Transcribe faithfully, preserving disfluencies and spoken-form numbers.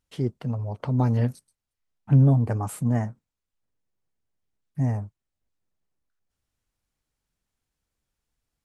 ティーってのもたまに飲んでますね。ええ。